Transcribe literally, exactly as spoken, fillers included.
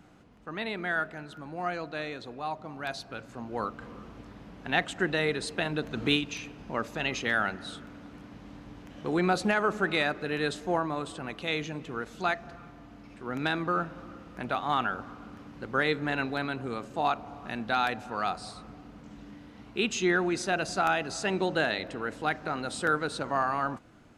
For many Americans, Memorial Day is a welcome respite from work, an extra day to spend at the beach or finish errands. But we must never forget that it is foremost an occasion to reflect, to remember, and to honor the brave men and women who have fought and died for us. Each year, we set aside a single day to reflect on the service of our armed